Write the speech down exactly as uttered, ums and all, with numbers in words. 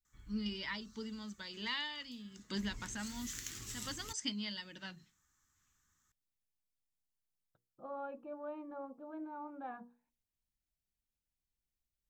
Eh, ahí pudimos bailar y pues la pasamos, la pasamos genial, la verdad. Ay, qué bueno, qué buena onda.